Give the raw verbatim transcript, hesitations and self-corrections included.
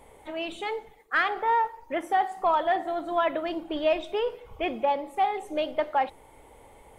evaluation, and the research scholars, those who are doing PhD, they themselves make the question